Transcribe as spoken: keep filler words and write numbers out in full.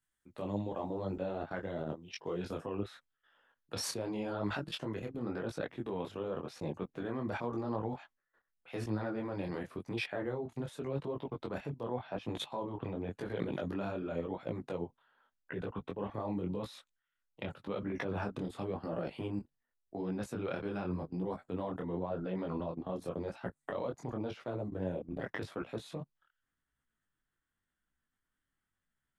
التنمر عموما ده حاجة مش كويسة خالص. بس يعني محدش كان بيحب المدرسة أكيد وهو صغير، بس يعني كنت دايما بحاول إن أنا أروح، بحيث إن أنا دايما يعني ما يفوتنيش حاجة، وفي نفس الوقت برضه كنت بحب أروح عشان أصحابي، وكنا بنتفق من قبلها اللي هيروح إمتى وكده. كنت بروح معاهم بالباص، يعني كنت بقابل كذا حد من صحابي واحنا رايحين، والناس اللي بقابلها لما بنروح بنقعد جنب بعض دايما ونقعد نهزر ونضحك. أوقات ما كناش فعلا بن- بنركز في الحصة.